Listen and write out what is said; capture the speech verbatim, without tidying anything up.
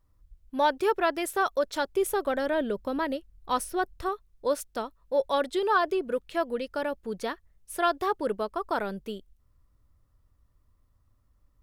ମଧ୍ୟପ୍ରଦେଶ ଓ ଛତିଶଗଡ଼ର ଲୋକମାନେ ଅଶ୍ୱତ୍ଥ, ଓସ୍ତ ଓ ଅର୍ଜୁନ ଆଦି ବୃକ୍ଷଗୁଡ଼ିକର ପୂଜା ଶ୍ରଦ୍ଧାପୂର୍ବକ କରନ୍ତି ।